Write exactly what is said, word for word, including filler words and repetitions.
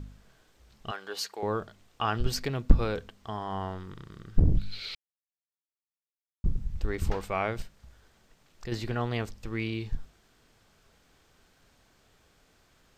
underscore. I'm just gonna put um three four five because you can only have three